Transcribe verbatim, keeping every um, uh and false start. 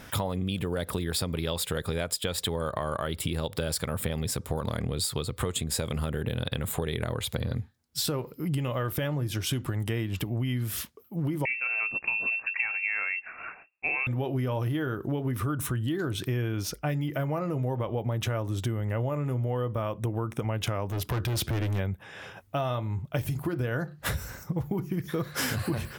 calling me directly or somebody else directly. That's just to our, our I T help desk, and our family support line was was approaching seven hundred in a, in a forty-eight hour span. So, you know, our families are super engaged. We've we've and what we all hear, what we've heard for years is, I need, I want to know more about what my child is doing. I want to know more about the work that my child is participating in. Um, I think we're there. we, we,